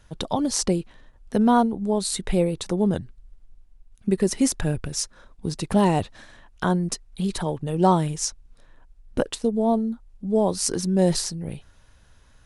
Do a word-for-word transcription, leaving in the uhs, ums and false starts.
But honestly, the man was superior to the woman, because his purpose was declared, and he told no lies. But the one was as mercenary.